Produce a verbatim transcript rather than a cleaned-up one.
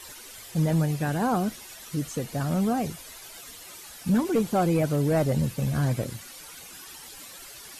And then when he got out, he'd sit down and write. Nobody thought he ever read anything either.